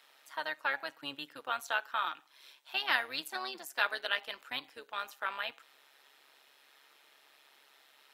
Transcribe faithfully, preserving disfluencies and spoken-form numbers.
It's Heather Clark with Queen Bee Coupons dot com. Hey, I recently discovered that I can print coupons from my